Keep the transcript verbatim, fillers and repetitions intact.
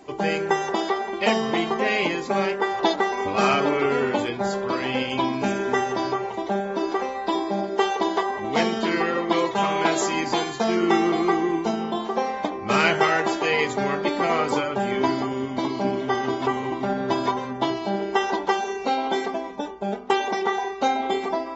things. Every day is like flowers in spring. Winter will come as seasons do. My heart stays warm because of you.